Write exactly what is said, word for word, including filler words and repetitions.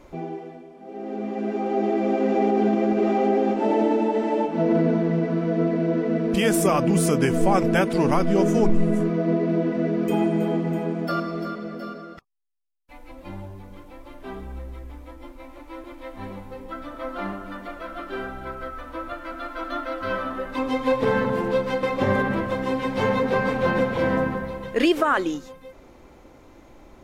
Piesă adusă de Fan Teatru Radiofonic. Rivalii.